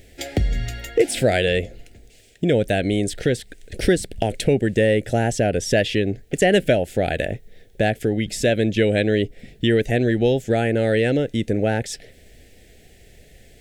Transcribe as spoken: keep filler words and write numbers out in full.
It's Friday. You know what that means. Crisp, crisp October day, class out of session. It's N F L Friday. Back for week seven, Joe Henry here with Henry Wolf, Ryan Ariema, Ethan Wax.